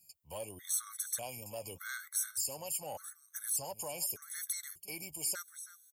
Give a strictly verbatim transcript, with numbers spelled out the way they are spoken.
butter, Italian leather, so much more. It's all priced at eighty percent